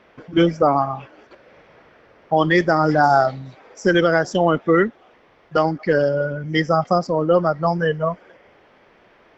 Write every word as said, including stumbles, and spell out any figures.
plus dans... On est dans la célébration un peu. Donc, euh, mes enfants sont là, ma blonde est là.